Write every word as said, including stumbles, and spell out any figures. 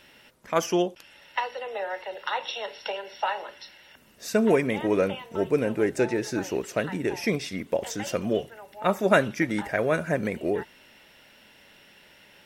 他说 As an American, I can't stand silent. 身为美国人，我不能对这件事所传递的讯息保持沉默。阿富汗距离台湾和美国